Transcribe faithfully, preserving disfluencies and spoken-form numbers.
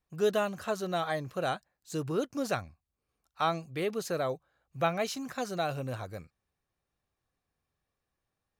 गोदान खाजोना आयेनफोरा जोबोद मोजां! आं बे बोसोराव बाङाइसिन खाजोना होनो हागोन!